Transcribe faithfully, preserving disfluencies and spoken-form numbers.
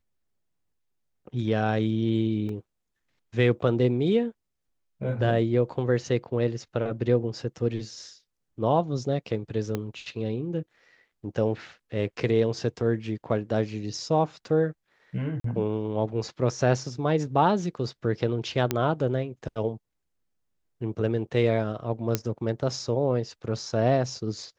E aí veio pandemia, Aham. daí eu conversei com eles para abrir alguns setores novos, né, que a empresa não tinha ainda. Então, f- eh, criei um setor de qualidade de software Uhum. com alguns processos mais básicos, porque não tinha nada, né? Então, implementei a- algumas documentações, processos,